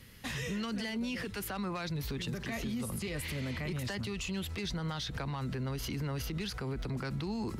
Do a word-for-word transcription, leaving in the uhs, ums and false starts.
Но для них это самый важный сочинский сезон. Естественно, конечно. И, кстати, очень успешно наши команды из Новосибирска в этом году